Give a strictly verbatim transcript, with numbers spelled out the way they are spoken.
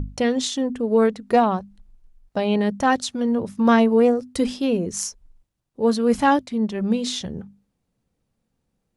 tension toward God by an attachment of my will to His was without intermission.